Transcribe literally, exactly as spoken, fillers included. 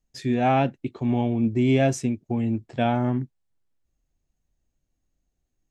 ciudad y como un día se encuentra